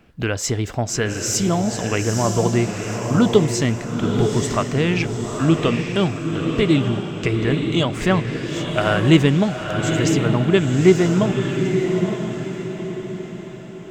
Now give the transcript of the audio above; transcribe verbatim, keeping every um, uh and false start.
de la série française Silence. On va également aborder le tome cinq de Boko Stratège, le tome un de Peleliu Gaiden, et enfin euh, l'événement de ce festival d'Angoulême, l'événement